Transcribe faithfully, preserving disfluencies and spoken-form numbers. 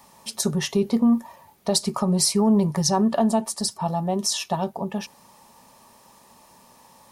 zu bestätigen, dass die Kommission den Gesamtansatz des Parlaments stark unterstützt.